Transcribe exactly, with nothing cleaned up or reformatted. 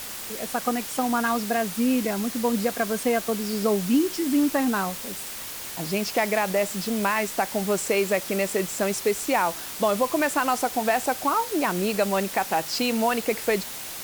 essa conexão Manaus-Brasília. Muito bom dia para você e a todos os ouvintes e internautas. A gente que agradece demais estar com vocês aqui nessa edição especial. Bom, eu vou começar a nossa conversa com a minha amiga Mônica Tati. Mônica, que foi